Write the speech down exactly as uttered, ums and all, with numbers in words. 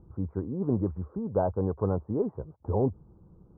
feature even gives you feedback on your pronunciation. Don't